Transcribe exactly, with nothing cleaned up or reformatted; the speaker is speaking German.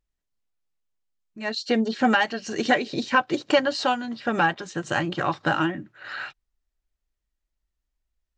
Ja, stimmt. Ich vermeide das. Ich, ich, ich hab, ich kenne das schon und ich vermeide das jetzt eigentlich auch bei allen.